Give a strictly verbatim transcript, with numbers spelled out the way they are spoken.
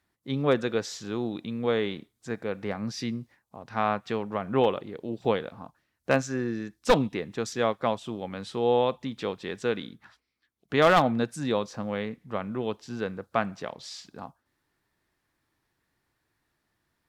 因为这个食物，因为这个良心啊，他就软弱了，也污秽了哈。但是重点就是要告诉我们说，第九节这里，不要让我们的自由成为软弱之人的绊脚石啊。